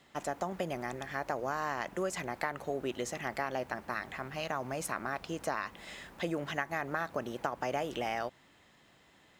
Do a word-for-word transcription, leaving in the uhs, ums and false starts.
อาจจะต้องเป็นอย่างนั้นนะคะแต่ว่าด้วยสถานการณ์โควิดหรือสถานการณ์อะไรต่างๆทำให้เราไม่สามารถที่จะพยุงพนักงานมากกว่านี้ต่อไปได้อีกแล้ว